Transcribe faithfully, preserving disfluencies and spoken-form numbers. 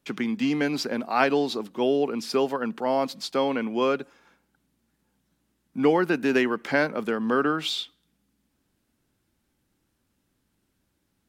worshiping demons and idols of gold and silver and bronze and stone and wood. Nor did they repent of their murders